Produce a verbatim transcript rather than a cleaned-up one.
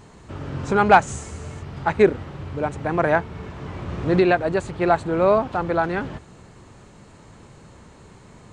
sembilan belas akhir bulan September ya. Ini dilihat aja sekilas dulu tampilannya.